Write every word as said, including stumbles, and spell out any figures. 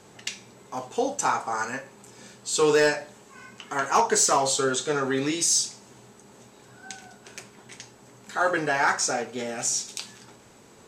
a pull top on it so that our Alka-Seltzer is going to release carbon dioxide gas